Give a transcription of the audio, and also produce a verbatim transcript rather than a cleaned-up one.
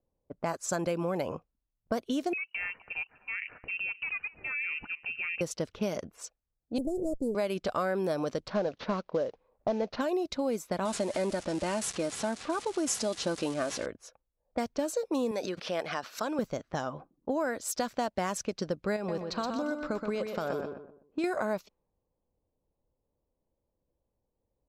that Sunday morning. But even of kids, you may not be ready to arm them with a ton of chocolate, and the tiny toys that often end up in baskets are probably still choking hazards. That doesn't mean that you can't have fun with it, though, or stuff that basket to the brim with, with toddler-appropriate fun. fun. Here are a few